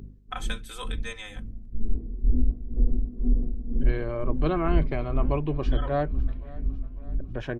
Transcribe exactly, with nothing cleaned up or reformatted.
عشان تزق الدنيا يعني. إيه، ربنا معاك يعني. انا برضو بشجعك بشجعك